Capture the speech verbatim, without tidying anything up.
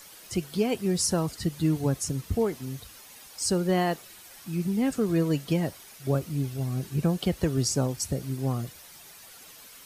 to get yourself to do what's important so that you never really get what you want. You don't get the results that you want.